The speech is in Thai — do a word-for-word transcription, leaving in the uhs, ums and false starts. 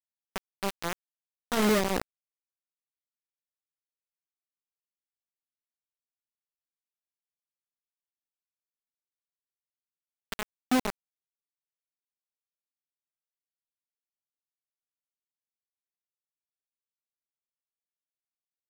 เรียน